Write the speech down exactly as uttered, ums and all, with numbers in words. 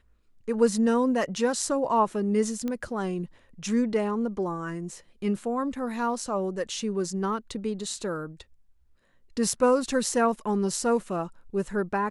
It was known that just so often Missus McLean drew down the blinds, informed her household that she was not to be disturbed, disposed herself on the sofa with her back